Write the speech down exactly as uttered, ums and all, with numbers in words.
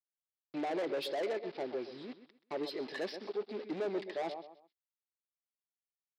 In meiner übersteigerten Fantasie habe ich Interessengruppen immer mit Graf